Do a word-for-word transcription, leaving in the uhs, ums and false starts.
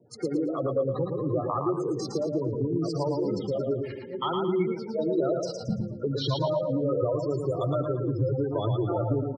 skaliert, aber dann kommt unser Arbeitsexperte und Bundeshausexperte Andi Engert und schau mal, wie er raus aus der Anna, der ist heute wahnsinnig.